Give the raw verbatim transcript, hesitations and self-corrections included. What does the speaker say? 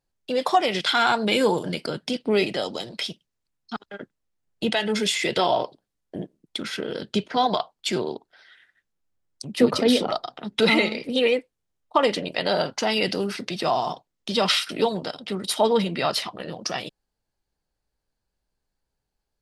因为 college 它没有那个 degree 的文凭，它一般都是学到嗯，就是 diploma 就就就结可以了。束了。对，嗯因为 college 里面的专业都是比较比较实用的，就是操作性比较强的那种专业。